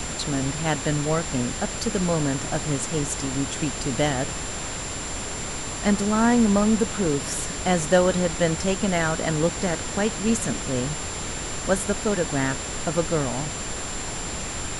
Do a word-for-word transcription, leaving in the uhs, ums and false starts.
Richmond had been working up to the moment of his hasty retreat to bed, and lying among the proofs, as though it had been taken out and looked at quite recently, was the photograph of a girl.